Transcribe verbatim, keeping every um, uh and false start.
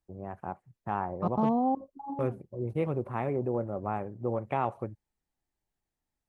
อย่างเงี้ยครับใช่แบอ๋บว่าคนอคนอย่างเช่นคนสุดท้ายก็จะโดนแบบว่าโดนเก้าคน